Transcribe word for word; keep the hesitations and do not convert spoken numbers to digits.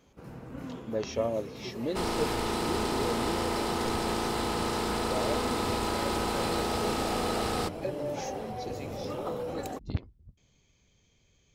maca ad kecmen ad mcunt deg-sen.